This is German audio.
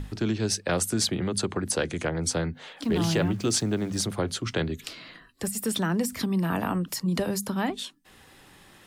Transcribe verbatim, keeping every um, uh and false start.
Natürlich als erstes wie immer zur Polizei gegangen sein. Genau, Welche ja. Ermittler sind denn in diesem Fall zuständig? Das ist das Landeskriminalamt Niederösterreich.